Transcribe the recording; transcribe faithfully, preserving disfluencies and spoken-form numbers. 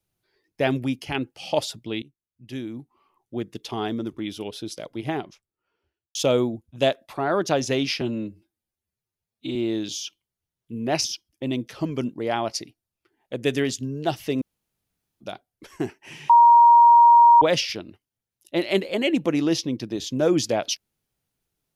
than we can possibly do with the time and the resources that we have. So that prioritization is nece- an incumbent reality. That there is nothing that question. And, and, and anybody listening to this knows that